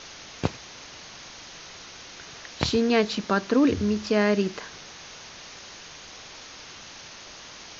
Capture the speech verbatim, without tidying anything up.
щенячий патруль метеорит